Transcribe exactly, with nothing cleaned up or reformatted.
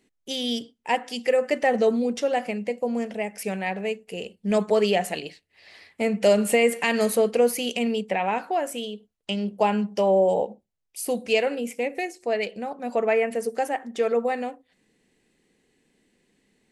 Y aquí creo que tardó mucho la gente como en reaccionar de que no podía salir. Entonces, a nosotros sí, en mi trabajo, así, en cuanto supieron mis jefes, fue de, no, mejor váyanse a su casa. Yo lo bueno.